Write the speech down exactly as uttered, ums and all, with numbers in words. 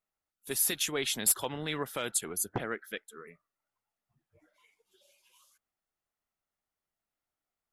This situation is commonly referred to as a Pyrrhic victory.